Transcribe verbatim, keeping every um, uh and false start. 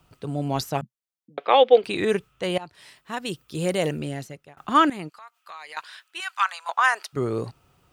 muun muassa kaupunkiyrttejä, hävikkihedelmiä sekä hanhenkakkaa ja pienpanimo Ant Brew